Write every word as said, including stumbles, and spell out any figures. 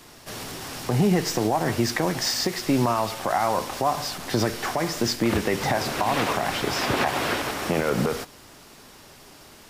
When he hits the water, he's going sixty miles per hour plus, which is like twice the speed that they test auto crashes at. You know, the